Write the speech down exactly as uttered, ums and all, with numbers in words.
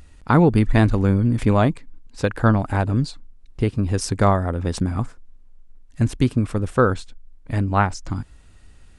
"I will be Pantaloon, if you like," said Colonel Adams, taking his cigar out of his mouth, and speaking for the first and last time.